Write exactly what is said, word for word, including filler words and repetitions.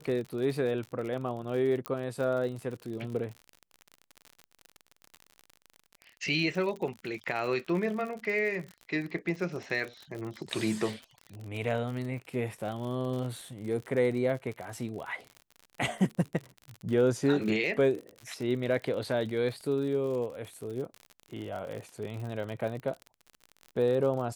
que tú dices del problema, uno vivir con esa incertidumbre. Sí, es algo complicado. ¿Y tú, mi hermano, qué, qué, qué piensas hacer en un futurito? Mira, Dominic, que estamos, yo creería que casi igual. Yo sí, ¿También? pues sí, mira que, o sea, yo estudio, estudio y ah, estudio ingeniería mecánica, pero más